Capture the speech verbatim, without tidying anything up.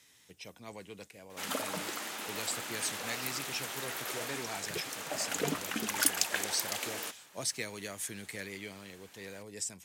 hogy csak na, vagy oda kell valamit tenni, hogy azt a piacot megnézik, és akkor ott, aki a beruházásokat kiszámolva, hogy összerakja, az kell, hogy a főnök elé egy olyan anyagot tegye le, hogy ezt nem